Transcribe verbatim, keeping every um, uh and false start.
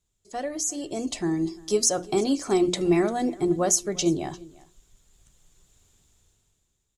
The Confederacy in turn gives up any claim to Maryland and West Virginia.